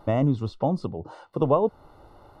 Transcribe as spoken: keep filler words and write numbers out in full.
man who's responsible for the world.